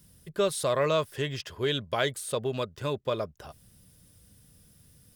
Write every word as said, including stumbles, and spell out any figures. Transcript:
ଏକ ସରଳ fixed wheel bike ସବୁ ମଧ୍ୟ ଉପଲବ୍ଧ ।